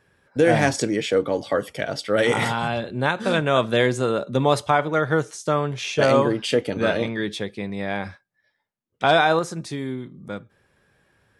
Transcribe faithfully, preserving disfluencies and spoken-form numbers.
There uh, has to be a show called Hearthcast, right? Uh, not that I know of. There's a the most popular Hearthstone show, The Angry Chicken. The right? Angry Chicken, yeah. I, I listened to the